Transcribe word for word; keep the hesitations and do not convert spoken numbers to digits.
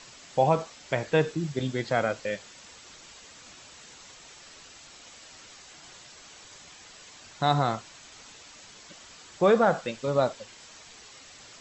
बहुत बेहतर थी दिल बेचारा से। हाँ हाँ, कोई बात नहीं, कोई बात नहीं।